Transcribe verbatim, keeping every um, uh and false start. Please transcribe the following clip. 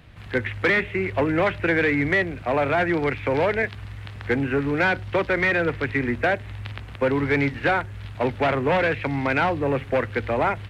que expressi el nostre agraïment a la Ràdio Barcelona, que ens ha donat tota mena de facilitats per organitzar el quart d'hora setmanal de l'esport català.